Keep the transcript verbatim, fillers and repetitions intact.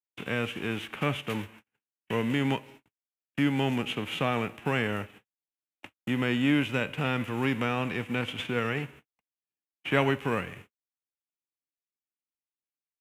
as is custom, for a few moments of silent prayer. You may use that time for rebound if necessary. Shall we pray?